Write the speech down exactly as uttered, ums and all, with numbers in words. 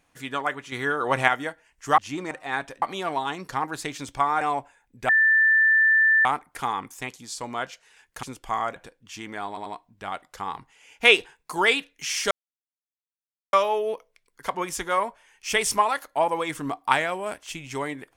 If you don't like what you hear or what have you, drop Gmail at drop me a line, conversationspod dot com. Thank you so much. conversationspod at gmail dot com. Hey, great show a couple weeks ago. Shay Smolik, all the way from Iowa. She joined